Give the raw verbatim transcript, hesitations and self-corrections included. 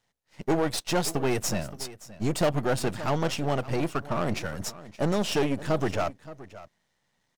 It works just the way it sounds. You tell Progressive how much you want to pay for car insurance, and they'll show you coverage options.